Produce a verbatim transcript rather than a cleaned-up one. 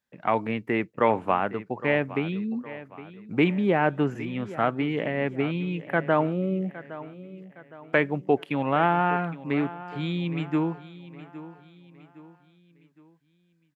alguém ter provado, porque é bem, bem miadozinho, sabe? É bem cada um pega um pouquinho lá, meio tímido.